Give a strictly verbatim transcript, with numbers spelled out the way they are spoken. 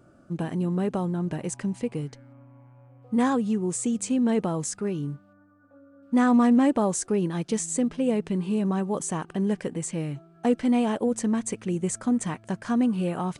and your mobile number is configured. Now you will see two mobile screen. Now my mobile screen, I just simply open here my WhatsApp and look at this here. OpenAI automatically this contact are coming here after